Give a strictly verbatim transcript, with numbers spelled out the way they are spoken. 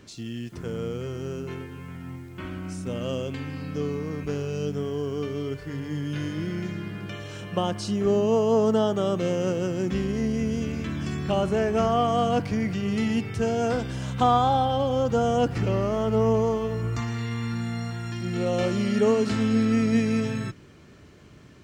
짙은 산 너머의街を斜めに風が区切って裸の街路樹